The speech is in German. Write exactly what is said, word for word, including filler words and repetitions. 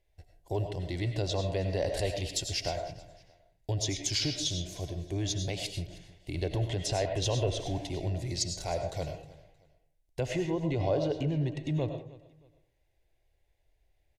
rund um die Wintersonnenwende erträglich zu gestalten und sich zu schützen vor den bösen Mächten, die in der dunklen Zeit besonders gut ihr Unwesen treiben können. Dafür wurden die Häuser innen mit immer